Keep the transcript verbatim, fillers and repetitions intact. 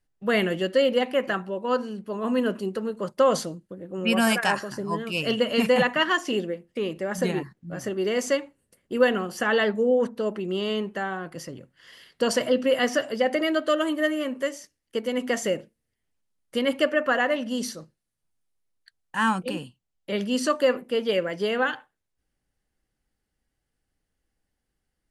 Bueno, yo te diría que tampoco pongas un vino tinto muy costoso, porque como va Vino de para la caja, cocina, ok. el de, el de la caja sirve, sí, te va a servir, Ya, va a ya. servir ese. Y bueno, sal al gusto, pimienta, qué sé yo. Entonces, el, pri- eso- ya teniendo todos los ingredientes, ¿qué tienes que hacer? Tienes que preparar el guiso. Ah, ok. ¿Sí? El guiso que, que lleva, lleva